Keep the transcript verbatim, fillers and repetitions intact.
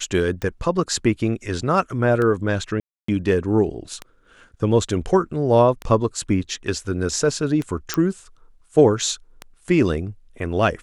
understood that public speaking is not a matter of mastering a few dead rules. The most important law of public speech is the necessity for truth, force, feeling, and life.